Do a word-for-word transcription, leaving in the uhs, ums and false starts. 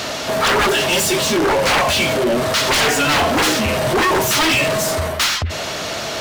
I wasn't insecure about people rising up with me. We were friends.